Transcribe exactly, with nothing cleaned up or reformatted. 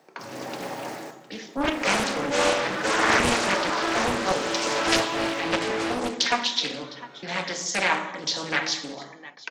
Before it went to it, and if it only touched you, you had to sit out until next war.